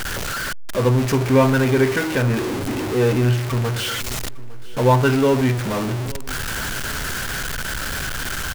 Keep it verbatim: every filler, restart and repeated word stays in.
Adamın çok güvenmene gerek yok yani e, ilişki kurmak için. Avantajı da o büyük ihtimalle.